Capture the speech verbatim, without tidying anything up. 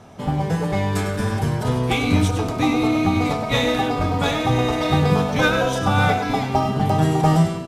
He used to be a gambling man just like you.